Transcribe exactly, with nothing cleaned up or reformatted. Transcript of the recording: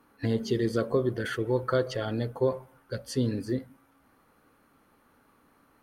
ntekereza ko bidashoboka cyane ko gatsinzi